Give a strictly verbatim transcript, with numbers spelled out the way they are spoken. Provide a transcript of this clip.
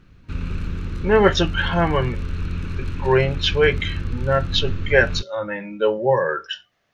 Never too common a green twig not to get on in the world.